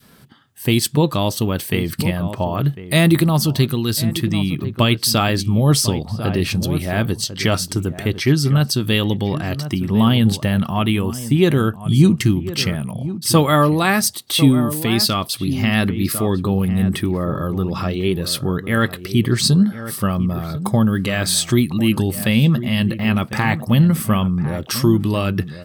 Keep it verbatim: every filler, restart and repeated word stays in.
Facebook, also at FaveCanPod. And you can also take a listen to the bite-sized morsel editions we have. It's Just to the Pitches, and that's available at the Lion's Den Audio Theater YouTube channel. So our last two face-offs we had before going into our, our little hiatus were Eric Peterson from uh, Corner Gas Street Legal fame and Anna Paquin from uh, True Blood